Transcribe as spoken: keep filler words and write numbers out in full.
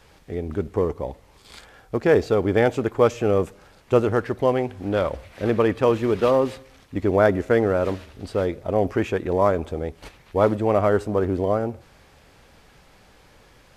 Again, good protocol. Okay, so we've answered the question of, does it hurt your plumbing? No. Anybody tells you it does, you can wag your finger at them and say, I don't appreciate you lying to me. Why would you want to hire somebody who's lying?